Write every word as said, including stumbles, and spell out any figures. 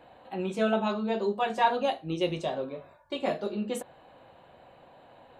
नीचे वाला भाग हो गया तो ऊपर चार हो गया, नीचे भी चार हो गया। ठीक है, तो इनके